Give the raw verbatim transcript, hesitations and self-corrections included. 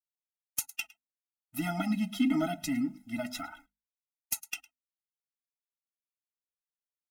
Dhiang' man gi kido marateng' gi rachar.